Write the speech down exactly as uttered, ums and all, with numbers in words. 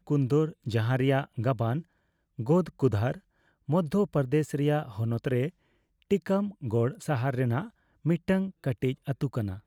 ᱠᱩᱱᱫᱚᱨ, ᱡᱟᱦᱟᱸ ᱨᱮᱭᱟᱜ ᱜᱟᱵᱟᱱ ᱜᱚᱫᱷᱚᱠᱩᱫᱟᱨ, ᱢᱚᱫᱽᱫᱷᱚ ᱯᱨᱚᱫᱮᱥ ᱨᱮᱭᱟᱜ ᱦᱚᱱᱚᱛ ᱨᱮ ᱴᱤᱠᱟᱢᱜᱚᱲ ᱥᱟᱦᱟᱨ ᱨᱮᱱᱟᱜ ᱢᱤᱫᱴᱟᱝ ᱠᱟᱹᱴᱤᱡ ᱟᱹᱛᱩ ᱠᱟᱱᱟ ᱾